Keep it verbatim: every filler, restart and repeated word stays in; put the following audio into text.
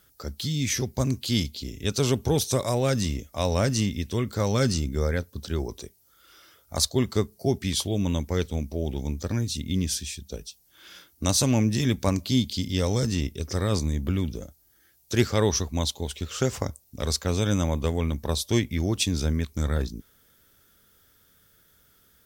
Какие еще панкейки? Это же просто оладьи. Оладьи и только оладьи, говорят патриоты. А сколько копий сломано по этому поводу в интернете и не сосчитать. На самом деле панкейки и оладьи – это разные блюда. Три хороших московских шефа рассказали нам о довольно простой и очень заметной разнице.